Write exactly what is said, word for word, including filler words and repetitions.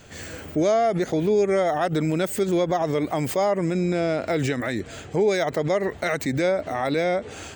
وبحضور عدد منفذ وبعض الأنفار من الجمعية. هو يعتبر اعتداء على